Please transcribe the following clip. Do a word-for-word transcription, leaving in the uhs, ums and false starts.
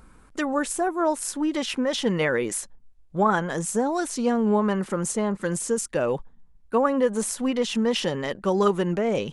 There were several Swedish missionaries, one a zealous young woman from San Francisco, going to the Swedish mission at Golovin Bay.